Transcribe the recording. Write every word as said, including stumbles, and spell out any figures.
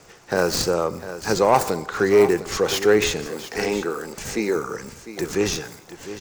has um, has often created frustration and anger and fear and division.